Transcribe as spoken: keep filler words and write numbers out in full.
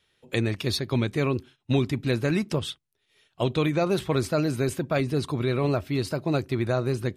en el que se cometieron múltiples delitos. Autoridades forestales de este país descubrieron la fiesta con actividades de